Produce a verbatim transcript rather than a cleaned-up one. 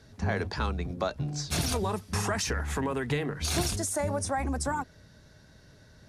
Tired of pounding buttons. There's a lot of pressure from other gamers. Who's to say what's right and what's wrong?